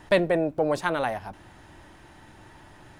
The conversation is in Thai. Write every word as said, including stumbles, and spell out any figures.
เป็นเป็นโปรโมชั่นอะไรอะครับ